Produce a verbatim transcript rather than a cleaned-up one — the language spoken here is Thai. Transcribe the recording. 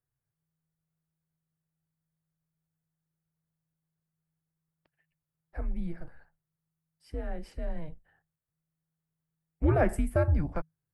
ทำดีค่ะใช่ใช่นี่หลายซีซั่นอยู่ค่ะ